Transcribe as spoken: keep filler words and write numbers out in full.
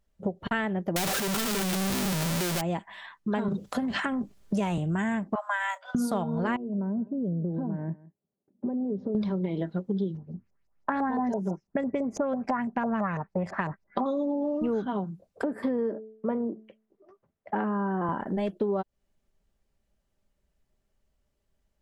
พกผ้านะแต่ว่าพื้นที่ดูดูไว้อ่ะมันค่อนข้างใหญ่มากประมาณสองไร่มั้งที่หญิงดูมามันอยู่โซนแถวไหนล่ะคะคุณหญิงอ่ามันเป็นโซนกลางตลาดเลยค่ะอ๋ออยู่ก็คือมันอ่าในตัว